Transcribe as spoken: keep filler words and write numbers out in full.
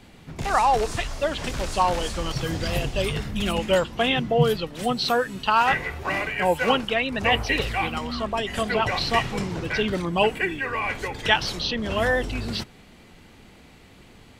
They're all, there's people that's always going to do that. They, you know, they're fanboys of one certain type, or of one game, and that's it. You know, if somebody comes out with something that's even remotely got some similarities and stuff,